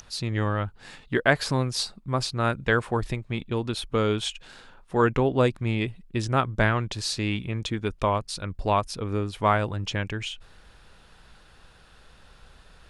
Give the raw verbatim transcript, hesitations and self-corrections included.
Signora, your excellence must not therefore think me ill-disposed, for a dolt like me is not bound to see into the thoughts and plots of those vile enchanters.